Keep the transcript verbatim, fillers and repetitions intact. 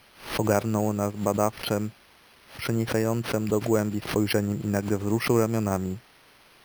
Ogarnął nas badawczem, przenikającem do głębi spojrzeniem i nagle wzruszył ramionami.